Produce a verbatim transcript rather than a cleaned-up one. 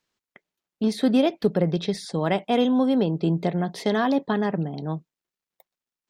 Il suo diretto predecessore era il Movimento Internazionale Panarmeno.